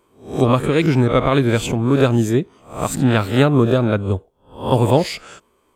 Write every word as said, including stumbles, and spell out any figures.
Vous remarquerez que je n'ai pas parlé de version modernisée, parce qu'il n'y a rien de moderne là-dedans. En revanche,